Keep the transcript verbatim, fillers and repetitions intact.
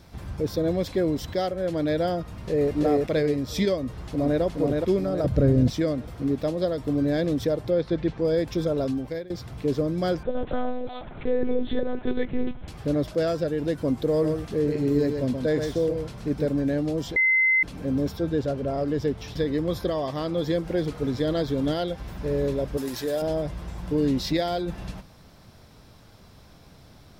pues tenemos que buscar de manera eh, la prevención, de manera oportuna la prevención. Invitamos a la comunidad a denunciar todo este tipo de hechos, a las mujeres que son maltratadas, que denuncien antes de que se nos pueda salir de control eh, y de contexto y terminemos en estos desagradables hechos. Seguimos trabajando siempre, su Policía Nacional, eh, la Policía Judicial,